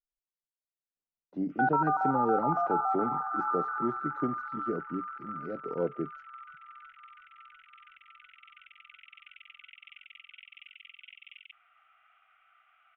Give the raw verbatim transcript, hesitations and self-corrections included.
Die Internationale Raumstation ist das größte künstliche Objekt im Erdorbit.